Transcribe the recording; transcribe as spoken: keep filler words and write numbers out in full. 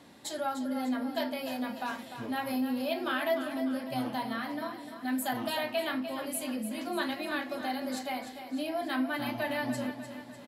ಶುರು ಆಗ್ಬಿಡಿದೆ ನಮ್ಮ ಕತೆ ಏನಪ್ಪ, ನಾವ್ ಏನ್ ಮಾಡೋದು ಮುಂದಕ್ಕೆ ಅಂತ ನಾನು ನಮ್ಮ ಸರ್ಕಾರಕ್ಕೆ ನಮ್ಮ ಪೊಲೀಸಿಗೆ ಇಬ್ಬರಿಗೂ ಮನವಿ ಮಾಡ್ಕೊತಾ ಇರೋದಿಷ್ಟೇ, ನೀವು ನಮ್ಮ ಮನೆ ಕಡೆ ಒಂಚೂರು